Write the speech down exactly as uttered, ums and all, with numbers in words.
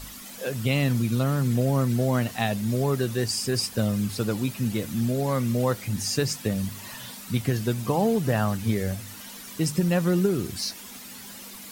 again, we learn more and more and add more to this system so that we can get more and more consistent, because the goal down here is to never lose.